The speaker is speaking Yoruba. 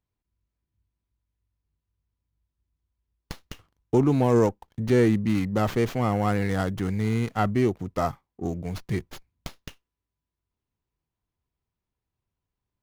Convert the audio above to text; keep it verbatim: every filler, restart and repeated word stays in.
Olúmọ Rock jẹ́ ibi ìgbafẹ́ fún àwọn arìnrìn-àjò ní Abẹ́òkúta, Ògùn State.